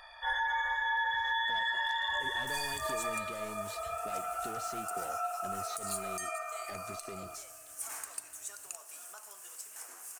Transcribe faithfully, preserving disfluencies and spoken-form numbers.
Like, I don't like it when games, like, do a sequel, and then suddenly everything...